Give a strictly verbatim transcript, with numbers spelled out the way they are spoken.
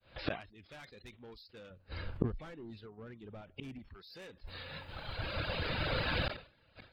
fat. In fact, I think most uh, refineries are running at about eighty percent.